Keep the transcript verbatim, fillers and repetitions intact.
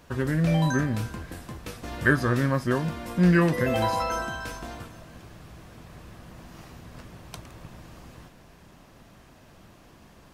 レース始めますよ。了解です。